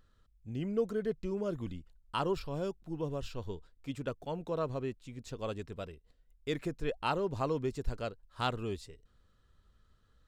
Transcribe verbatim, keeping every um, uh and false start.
নিম্ন গ্রেডের টিউমারগুলি আরও সহায়ক পূর্বাভাস সহ কিছুটা কম কড়া ভাবে চিকিৎসা করা যেতে পারে। এর ক্ষেত্রে আরও ভাল বেঁচে থাকার হার রয়েছে।